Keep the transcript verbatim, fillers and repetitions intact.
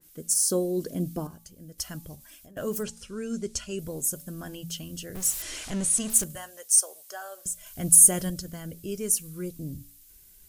that sold and bought in the temple, and overthrew the tables of the money changers, and the seats of them that sold doves, and said unto them, It is written,